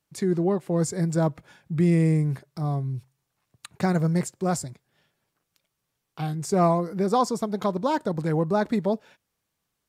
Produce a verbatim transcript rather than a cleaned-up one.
to the workforce ends up being um, kind of a mixed blessing. And so there's also something called the Black Double Day, where Black people